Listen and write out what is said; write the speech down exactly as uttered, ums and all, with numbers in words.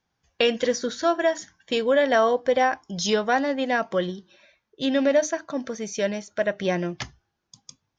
Entre sus obras figura la ópera "Giovanna di Napoli" y numerosas composiciones para piano.